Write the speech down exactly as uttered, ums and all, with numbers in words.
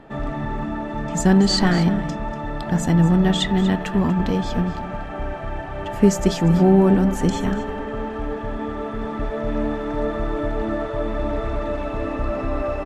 Die Sonne scheint, du hast eine wunderschöne Natur um dich und du fühlst dich wohl und sicher.